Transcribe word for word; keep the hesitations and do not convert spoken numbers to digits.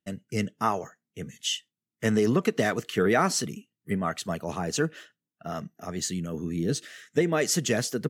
and in our image. And they look at that with curiosity, remarks Michael Heiser. Um, obviously, you know who he is. They might suggest that the